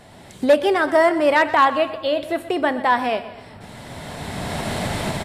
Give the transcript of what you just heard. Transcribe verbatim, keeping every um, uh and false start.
लेकिन अगर मेरा टारगेट आठ सौ पचास बनता है